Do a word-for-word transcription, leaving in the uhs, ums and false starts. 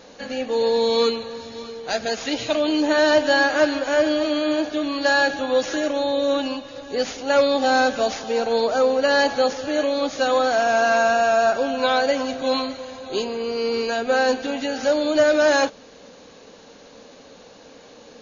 أفسحر هذا أم أنتم لا تبصرون اصلوها فاصبروا أو لا تصبروا سواء عليكم إنما تجزون ما